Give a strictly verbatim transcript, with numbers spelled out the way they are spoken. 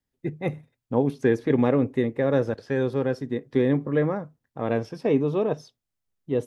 No, ustedes firmaron, tienen que abrazarse dos horas. Si tie- tienen un problema, abrácense ahí dos horas. Ya